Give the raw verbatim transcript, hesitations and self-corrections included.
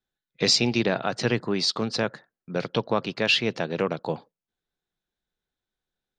Ezin dira atzerriko hizkuntzak bertokoak ikasi eta gerorako.